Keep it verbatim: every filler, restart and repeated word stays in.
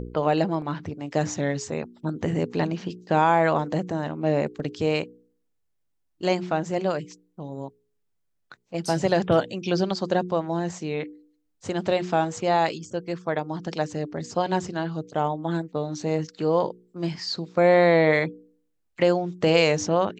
todas las mamás tienen que hacerse antes de planificar o antes de tener un bebé, porque la infancia lo es todo. La infancia lo es Sí, todo. Incluso nosotras podemos decir, si nuestra infancia hizo que fuéramos esta clase de personas, si nos dejó traumas, entonces yo me súper pregunté eso